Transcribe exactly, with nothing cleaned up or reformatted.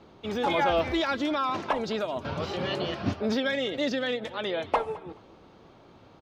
你是什么车？地 R G 吗？那、啊、你们骑什么？我骑美女。你骑美女，你也骑美女，啊你呢？